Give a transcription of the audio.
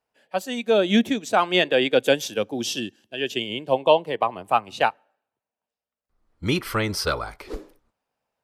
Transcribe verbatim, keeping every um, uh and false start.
它是一个 YouTube 上面的一个真实的故事，那就请影音同工可以帮我们放一下。Meet Frank Selak.